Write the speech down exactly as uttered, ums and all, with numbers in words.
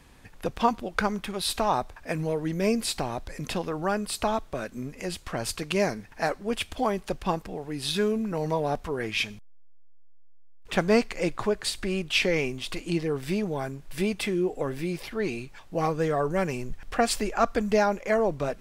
The pump will come to a stop and will remain stopped until the Run Stop button is pressed again, at which point the pump will resume normal operation. To make a quick speed change to either V one, V two, or V three while they are running, press the up and down arrow button